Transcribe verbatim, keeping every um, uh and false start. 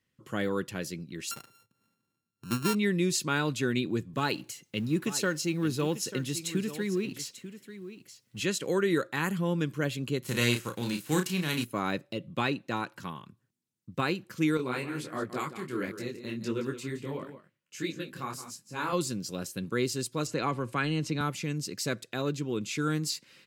prioritizing your smile. Begin your new smile journey with Byte, and you could start seeing results in just two to three weeks. Two to three weeks. Just order your at-home impression kit today for only fourteen ninety-five at byte dot com. Byte clear aligners are doctor-directed and delivered to your door. Treatment costs thousands less than braces, plus they offer financing options, accept eligible insurance,